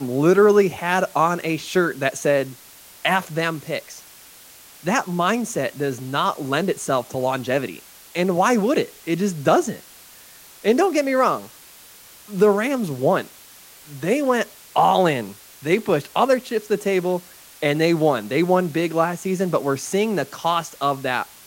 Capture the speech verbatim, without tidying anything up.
literally had on a shirt that said, F them picks. That mindset does not lend itself to longevity. And why would it? It just doesn't. And don't get me wrong. The Rams won. They went all in. They pushed all their chips to the table and they won. They won big last season, but we're seeing the cost of that